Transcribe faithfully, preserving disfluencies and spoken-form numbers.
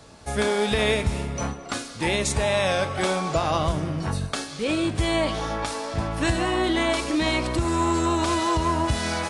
Fühl ich die Stärke im Band. Bei dich fühl ich mich du.